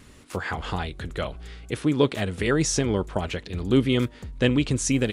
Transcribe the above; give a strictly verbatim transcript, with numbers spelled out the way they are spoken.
for how high it could go. If we look at a very similar project in Illuvium, then we can see that